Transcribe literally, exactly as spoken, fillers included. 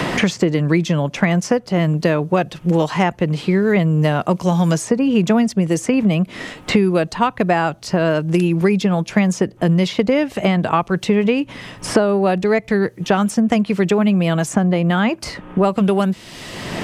Interested in regional transit and uh, what will happen here in uh, Oklahoma City. He joins me this evening to uh, talk about uh, the Regional Transit Initiative and opportunity. So, uh, Director Johnson, thank you for joining me on a Sunday night. Welcome to One.